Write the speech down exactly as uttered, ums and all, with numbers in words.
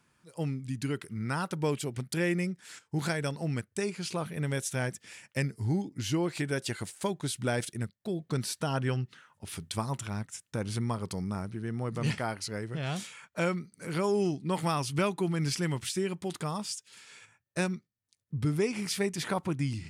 om die druk na te bootsen op een training? Hoe ga je dan om met tegenslag in een wedstrijd? En hoe zorg je dat je gefocust blijft in een kolkend stadion of verdwaald raakt tijdens een marathon? Nou, heb je weer mooi bij elkaar geschreven. Ja. Um, Raoul, nogmaals, welkom in de Slimmer Presteren podcast. Um, bewegingswetenschapper die